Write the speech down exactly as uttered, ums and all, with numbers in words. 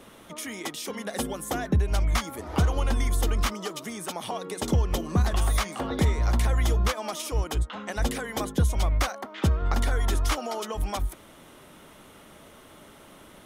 Treated, show me that it's one-sided and I'm leaving. I don't wanna leave, so don't give me a reason. My heart gets cold no matter the season. Hey, I carry your weight on my shoulders, and I carry my stress on my back. I carry this trauma all over my